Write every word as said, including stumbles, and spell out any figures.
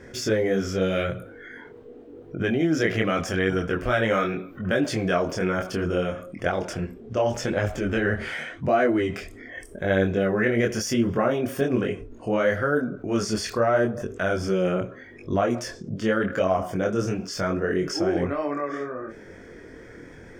Interesting is uh, the news that came out today that they're planning on benching Dalton after the Dalton Dalton after their bye week, and uh, we're gonna get to see Ryan Finley, who I heard was described as a light Jared Goff, and that doesn't sound very exciting. Ooh, no, no, no, no.